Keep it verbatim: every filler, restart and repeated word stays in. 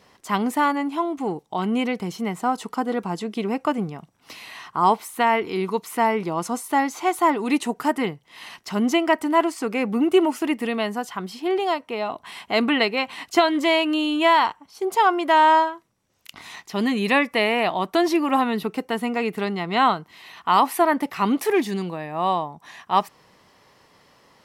장사하는 형부, 언니를 대신해서 조카들을 봐주기로 했거든요. 아홉 살, 일곱 살, 여섯 살, 세 살 우리 조카들 전쟁 같은 하루 속에 뭉디 목소리 들으면서 잠시 힐링할게요. 엠블랙의 전쟁이야 신청합니다. 저는 이럴 때 어떤 식으로 하면 좋겠다 생각이 들었냐면 아홉 살한테 감투를 주는 거예요. 아홉